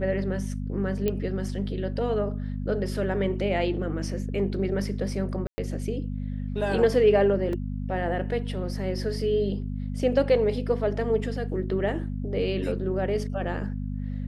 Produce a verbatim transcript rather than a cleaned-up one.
comedores más, más limpios, más tranquilo todo, donde solamente hay mamás en tu misma situación como es así. Claro. Y no se diga lo del para dar pecho, o sea, eso sí, siento que en México falta mucho esa cultura de los lugares para,